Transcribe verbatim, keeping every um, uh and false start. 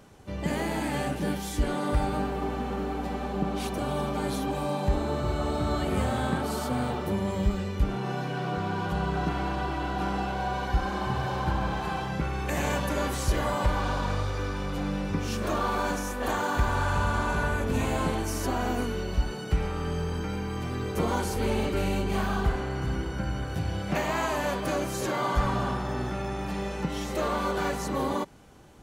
Это все, что возьму я с собой. Это все, что останется после меня. Это все, что возьму.